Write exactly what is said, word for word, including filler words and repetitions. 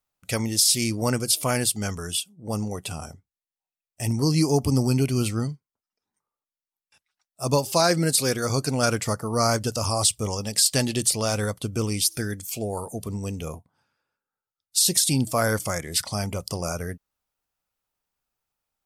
coming to see one of its finest members one more time. And will you open the window to his room? About five minutes later, a hook and ladder truck arrived at the hospital and extended its ladder up to Billy's third floor open window. Sixteen firefighters climbed up the ladder.